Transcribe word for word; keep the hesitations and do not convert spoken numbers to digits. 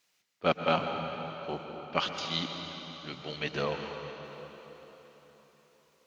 Papa, repartit le bon Médor.